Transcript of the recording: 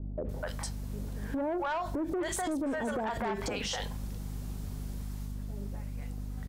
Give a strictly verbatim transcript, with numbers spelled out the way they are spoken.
What? Well, this is prison adaptation.